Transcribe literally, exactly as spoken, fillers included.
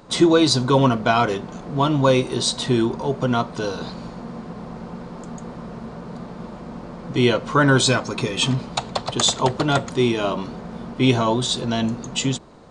two ways of going about it. One way is to open up the the uh, printers application. Just open up the um, vHOS and then choose